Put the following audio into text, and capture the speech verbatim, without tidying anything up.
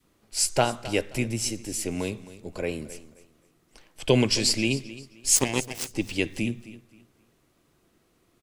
ста п'ятдесяти семи українців, в тому числі семидесяти п'яти